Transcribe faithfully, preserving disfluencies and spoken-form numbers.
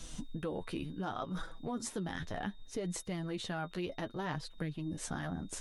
Dorky, love, what's the matter?" said Stanley sharply, at last breaking the silence.